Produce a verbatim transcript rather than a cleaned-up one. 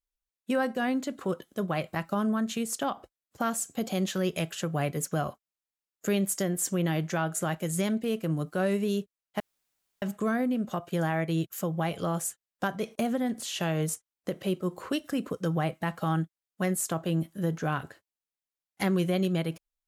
You are going to put the weight back on once you stop, plus potentially extra weight as well. For instance, we know drugs like Ozempic and Wegovy have grown in popularity for weight loss, but the evidence shows that people quickly put the weight back on when stopping the drug. And with any medication,